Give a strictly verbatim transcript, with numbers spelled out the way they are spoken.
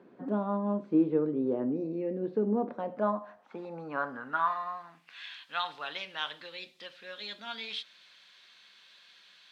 Si joli ami, nous sommes au printemps, si mignonnement. J'envoie les marguerites fleurir dans les champs.